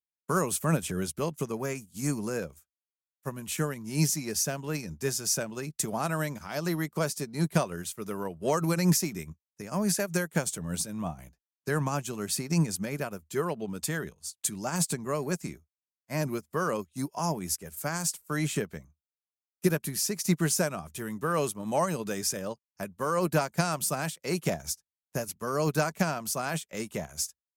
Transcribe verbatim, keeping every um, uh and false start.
Burrow's furniture is built for the way you live. From ensuring easy assembly and disassembly to honoring highly requested new colors for their award-winning seating, they always have their customers in mind. Their modular seating is made out of durable materials to last and grow with you. And with Burrow, you always get fast, free shipping. Get up to sixty percent off during Burrow's Memorial Day sale at burrow.com slash ACAST. That's burrow.com slash ACAST.